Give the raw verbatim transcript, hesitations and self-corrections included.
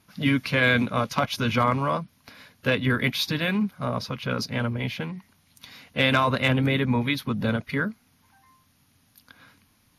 you can uh, touch the genre that you're interested in, uh, such as animation, and all the animated movies would then appear.